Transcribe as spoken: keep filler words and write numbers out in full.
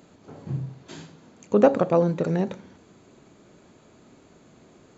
куда пропал интернет